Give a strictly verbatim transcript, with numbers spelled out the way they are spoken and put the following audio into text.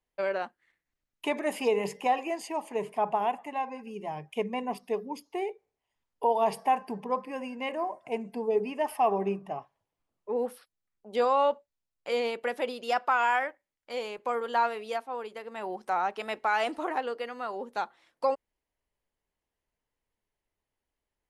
la verdad. ¿Qué prefieres? ¿Que alguien se ofrezca a pagarte la bebida que menos te guste o gastar tu propio dinero en tu bebida favorita? Uf, yo eh, preferiría pagar eh, por la bebida favorita que me gusta, a que me paguen por algo que no me gusta. Como